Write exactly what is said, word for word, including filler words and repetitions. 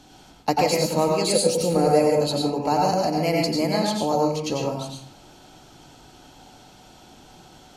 Aquesta fòbia s'acostuma a veure desenvolupada en nens i nenes o adults joves.